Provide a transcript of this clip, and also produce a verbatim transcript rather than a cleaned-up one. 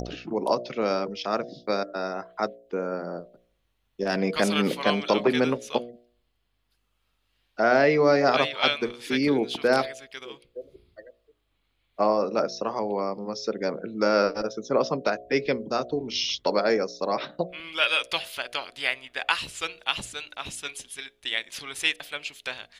والقطر مش عارف آه، حد آه، يعني كسر كان كان الفرامل او طالبين كده، منه صح؟ ايوه يعرف ايوه ايوه، حد انا فيه فاكر ان شفت وبتاع. حاجه زي كده، اه. اه لا الصراحة هو ممثل جامد. السلسلة أصلا بتاعت تيكن بتاعته مش طبيعية الصراحة. أمم، لا لا، تحفه تحفه يعني، ده احسن احسن احسن سلسله يعني ثلاثيه افلام شفتها.